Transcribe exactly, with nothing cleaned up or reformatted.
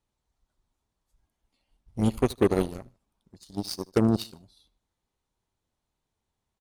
Nikos Kodryas utilise cette omniscience.